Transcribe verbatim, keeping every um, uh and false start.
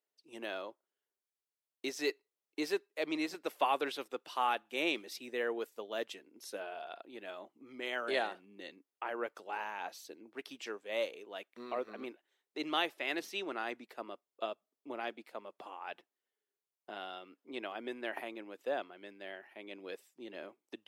You know, is it? Is it? I mean, is it the fathers of the pod game? Is he there with the legends? Uh, you know, Marin yeah. and Ira Glass and Ricky Gervais. Like, mm-hmm. are I mean, in my fantasy, when I become a, a when I become a pod, um, you know, I'm in there hanging with them. I'm in there hanging with you know the